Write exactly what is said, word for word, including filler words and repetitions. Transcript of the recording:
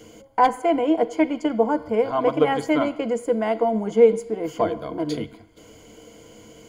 ऐसे नहीं, अच्छे टीचर बहुत थे, हाँ, लेकिन मतलब ऐसे नहीं कि जिससे मैं कहूँ मुझे इंस्पिरेशन मिली। ठीक है।